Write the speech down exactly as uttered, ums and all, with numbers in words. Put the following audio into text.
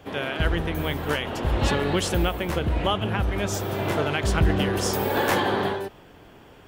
Uh, everything went great. So we wish them nothing but love and happiness for the next hundred years.